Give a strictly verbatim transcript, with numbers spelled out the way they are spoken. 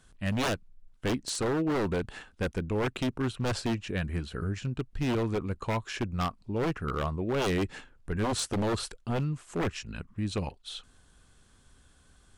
And yet, fate so willed it that the doorkeeper's message and his urgent appeal that Lecoq should not loiter on the way produced the most unfortunate results.